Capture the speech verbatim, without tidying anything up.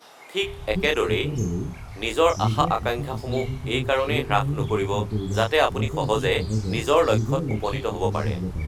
ঠিক একেদৰেই নিজৰ আশা আকাংক্ষাসমূহ এই কাৰণেই হ্ৰাস নকৰিব যাতে আপুনি সহজে নিজৰ লক্ষ্যত উপনীত হ'ব পাৰে।